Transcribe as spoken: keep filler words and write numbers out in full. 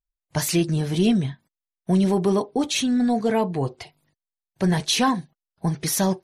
Последнее время у него было очень много работы. По ночам он писал